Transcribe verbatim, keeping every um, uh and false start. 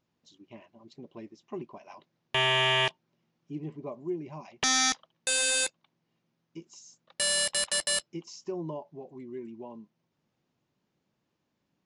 as we can. I'm just going to play this probably quite loud. Even if we got really high, it's it's still not what we really want.